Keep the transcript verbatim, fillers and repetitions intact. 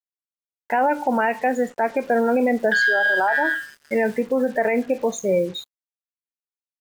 Cada comarca es destaca per una alimentació arrelada en el tipus de terreny que posseeix.